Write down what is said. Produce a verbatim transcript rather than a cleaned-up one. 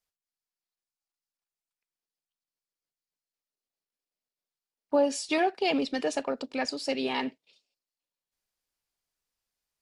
Pues yo creo que mis metas a corto plazo serían